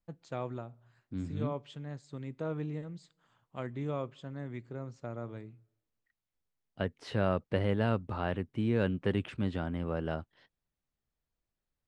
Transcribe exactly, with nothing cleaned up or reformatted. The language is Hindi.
चावला। सी हम्म। ऑप्शन है सुनीता विलियम्स। और डी ऑप्शन है विक्रम साराभाई। अच्छा, पहला भारतीय अंतरिक्ष में जाने वाला।